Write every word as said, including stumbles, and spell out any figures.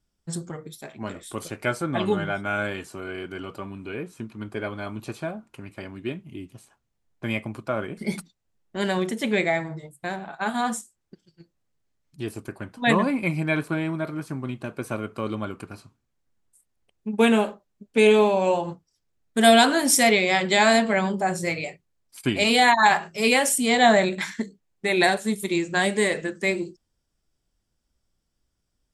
en sus propios Bueno, territorios. por si acaso no, no era Algunos. nada de eso de- del otro mundo, ¿eh? Simplemente era una muchacha que me caía muy bien y ya está. Tenía computador, ¿eh? No, una muchacha que me cae muy bien. Ah, ajá. Y eso te cuento. No, Bueno, en, en general fue una relación bonita a pesar de todo lo malo que pasó. bueno, pero, pero hablando en serio, ya, ya de preguntas serias. Sí. Ella, ella sí era del, del Last Free Night de, de Tegu.